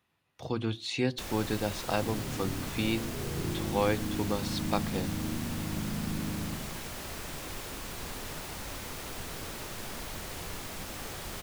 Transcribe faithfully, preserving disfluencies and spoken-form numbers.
Produziert wurde das Album von Queen Treu Thomas Backe.